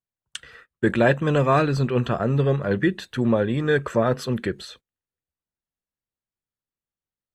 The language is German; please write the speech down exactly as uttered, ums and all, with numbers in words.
Begleitminerale sind unter anderem Albit, Turmaline, Quarz und Gips.